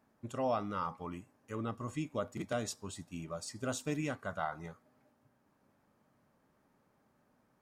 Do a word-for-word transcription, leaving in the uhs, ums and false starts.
Entrò a Napoli e una proficua attività espositiva si trasferì a Catania.